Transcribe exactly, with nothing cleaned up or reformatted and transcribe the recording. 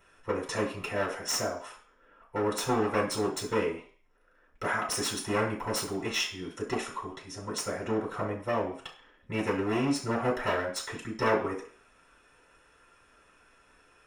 will have taken care of herself, or at all events ought to be. Perhaps this was the only possible issue of the difficulties in which they had all become involved. Neither Louise nor her parents could be dealt with